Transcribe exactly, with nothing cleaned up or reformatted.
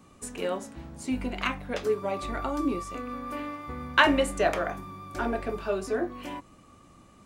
skills so you can accurately write your own music. I'm Miss Deborah. I'm a composer